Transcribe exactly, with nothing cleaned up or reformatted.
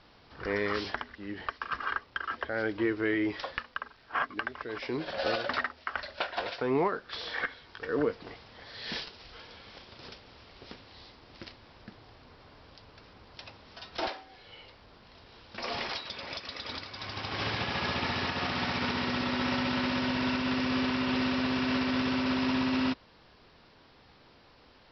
and you kind of give a demonstration of how this thing works. Bear with me.